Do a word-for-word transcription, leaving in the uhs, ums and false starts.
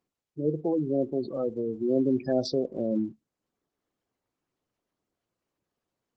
Notable examples are the Vianden Castle and